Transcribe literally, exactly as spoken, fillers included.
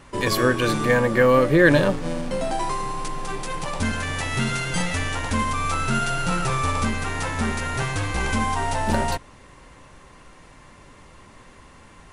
Guess we're just gonna go up here now.